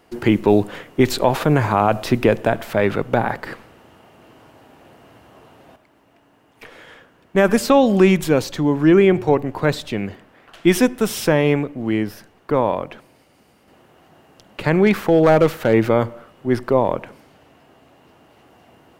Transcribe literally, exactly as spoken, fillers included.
people, it's often hard to get that favour back. Now, this all leads us to a really important question. Is it the same with God? Can we fall out of favour with God?